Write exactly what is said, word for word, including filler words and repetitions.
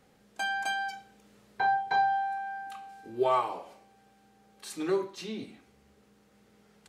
Wow, it's the note G.